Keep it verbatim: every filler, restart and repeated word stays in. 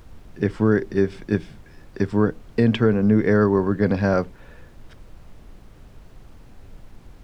if we're if if if we're entering a new era where we're going to have